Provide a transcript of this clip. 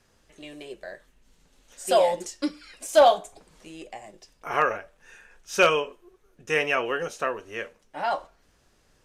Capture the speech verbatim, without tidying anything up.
new neighbor. Sold. Sold. The end. All right. So, Danielle, we're going to start with you. Oh.